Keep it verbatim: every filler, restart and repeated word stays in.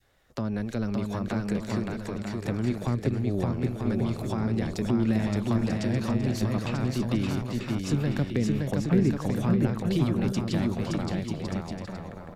ตอนนั้นกำลังมีความรักเกิดขึ้นแต่มันมีความเป็นห่วงมันมีความอยากจะดูแลความอยากจะให้เขามีสุขภาพที่ดีซึ่งนั่นก็เป็นผลผลิตของความรักที่อยู่ในจิตใจของเรา